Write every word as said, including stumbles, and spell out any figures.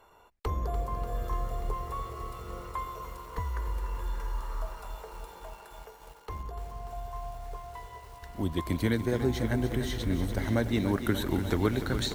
With the continued violation and oppression of the Ahmadiyyan workers of the World Cup